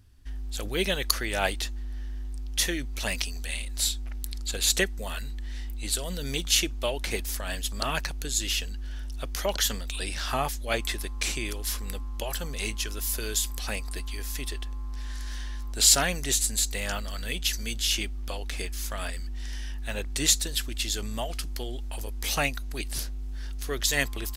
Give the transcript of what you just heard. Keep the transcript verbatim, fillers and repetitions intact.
So we're going to create two planking bands. So step one is on the midship bulkhead frames, mark a position approximately halfway to the keel from the bottom edge of the first plank that you've fitted. The same distance down on each midship bulkhead frame, and a distance which is a multiple of a plank width. For example, if